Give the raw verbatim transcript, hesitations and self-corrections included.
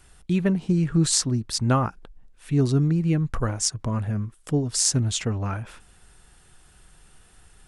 Even he who sleeps not feels a medium press upon him full of sinister life.